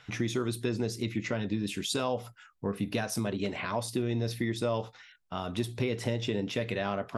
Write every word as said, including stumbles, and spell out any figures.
tree service business, if you're trying to do this yourself, or if you've got somebody in-house doing this for yourself, um, just pay attention and check it out. I